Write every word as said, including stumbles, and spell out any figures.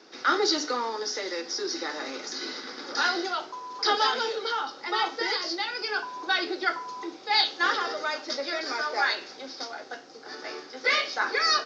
I'ma just go on and say that Susie got her ass beat. I don't give a come on from her. And I said I'd never get a fight because you're fake. I have a right to defend myself. You're so right. You're so right. But you can say, just bitch, stop. You're